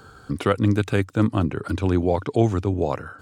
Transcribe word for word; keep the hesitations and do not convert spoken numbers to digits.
and threatening to take them under until he walked over the water.